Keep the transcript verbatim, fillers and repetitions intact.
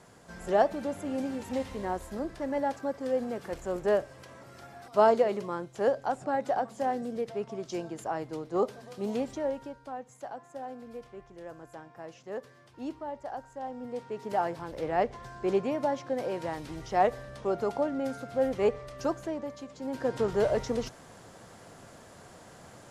Ziraat Odası Yeni Hizmet Binası'nın temel atma törenine katıldı. Vali Ali Mantı, AK Parti Aksaray Milletvekili Cengiz Aydoğdu, Milliyetçi Hareket Partisi Aksaray Milletvekili Ramazan Kaşlı, İYİ Parti Aksaray Milletvekili Ayhan Erel, Belediye Başkanı Evren Dinçer, protokol mensupları ve çok sayıda çiftçinin katıldığı açılış